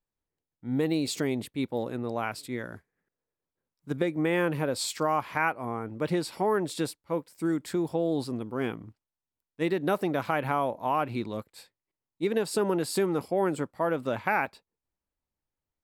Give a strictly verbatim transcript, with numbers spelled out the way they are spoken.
many strange people in the last year. The big man had a straw hat on, but his horns just poked through two holes in the brim. They did nothing to hide how odd he looked. Even if someone assumed the horns were part of the hat,